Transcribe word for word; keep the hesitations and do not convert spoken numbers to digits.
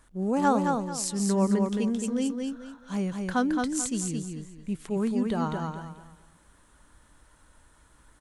Well, well Sir Norman, Norman Kingsley, Kingsley, I have, I have come, come to see you before, before you die. die.